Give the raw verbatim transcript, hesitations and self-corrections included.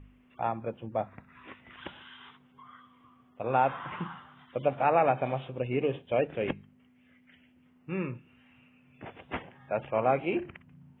Kampret sumpah. Telat. Tetap kalah lah sama superhero coy coy. Hmm. Kita scroll lagi.